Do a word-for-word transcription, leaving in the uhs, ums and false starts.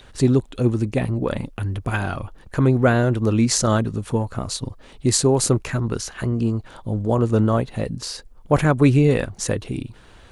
as he looked over the gangway and bow. Coming round on the lee side of the forecastle, he saw some canvas hanging on one of the knight heads. "What have we here?" said he.